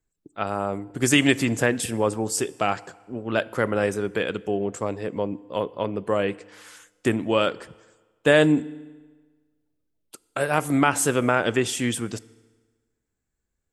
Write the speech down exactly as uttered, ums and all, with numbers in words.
Um, because even if the intention was we'll sit back, we'll let Cremonese have a bit of the ball, we'll try and hit him on, on, on the break, didn't work. Then I have a massive amount of issues with the